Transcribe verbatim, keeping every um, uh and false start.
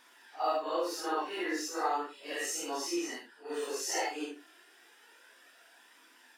of most no-hitters thrown in a single season, which was set in